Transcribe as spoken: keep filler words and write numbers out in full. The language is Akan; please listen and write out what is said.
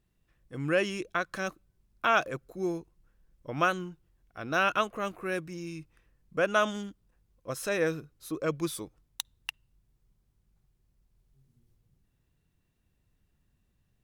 Mmara yi aka a ekuo, ɔman anaa ankorankora bi bɛnam ɔsɛe so abu so.